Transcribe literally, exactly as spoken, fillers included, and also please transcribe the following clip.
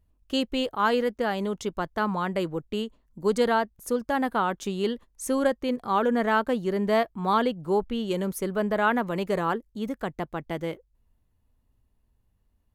கிபி ஆயிரத்து ஐநூற்றி பத்தாம் ஆண்டை ஒட்டி குஜராத் சுல்தானக ஆட்சியில் சூரத்தின் ஆளுநராக இருந்த மாலிக் கோபி எனும் செல்வந்தரான வணிகரால் இது கட்டப்பட்டது.